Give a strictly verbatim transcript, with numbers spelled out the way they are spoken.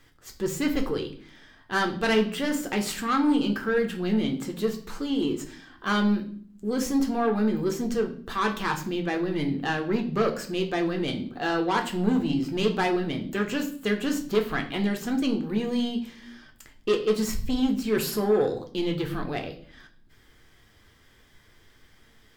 specifically. Um, but I just, I strongly encourage women to just please um, listen to more women, listen to podcasts made by women, uh, read books made by women, uh, watch movies made by women. They're just, they're just different. And there's something really, it, it just feeds your soul in a different way.